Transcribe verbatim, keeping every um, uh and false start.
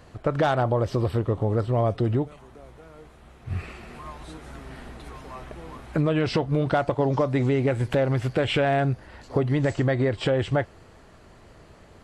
Tehát Gánában lesz az afrikai kongresszus, már tudjuk. Nagyon sok munkát akarunk addig végezni természetesen, hogy mindenki megértse és meg